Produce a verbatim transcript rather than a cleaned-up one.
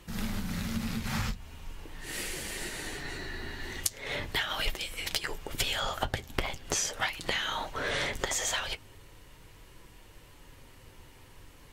Now, if, if you feel a bit tense right now, this is how you